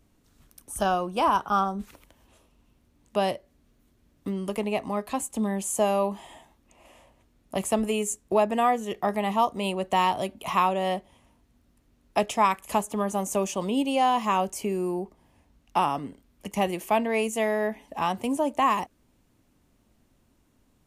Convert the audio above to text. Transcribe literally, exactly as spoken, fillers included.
So yeah, um, but I'm looking to get more customers. So like some of these webinars are going to help me with that, like how to attract customers on social media, how to, um, like how to do fundraiser, uh, things like that.